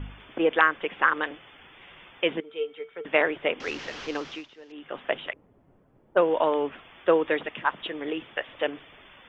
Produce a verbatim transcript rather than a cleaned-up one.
the Atlantic salmon is endangered for the very same reason, you know, due to illegal fishing. So although there's a catch and release system,